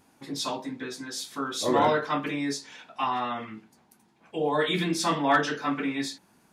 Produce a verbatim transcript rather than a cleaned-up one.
consulting business for smaller okay. companies um, or even some larger companies.